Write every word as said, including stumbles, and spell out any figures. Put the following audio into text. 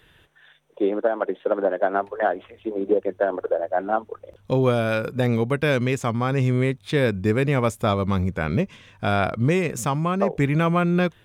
ඒකම තමයි මට ඉස්සරම දැනගන්න හම්බුනේ I C C මීඩියා එකෙන් තමයි මට දැනගන්න හම්බුනේ. ඔව් දැන් ඔබට මේ සම්මානය හිමි වෙච්ච දෙවෙනි අවස්ථාව මං හිතන්නේ මේ සම්මානය පිරිනමන්න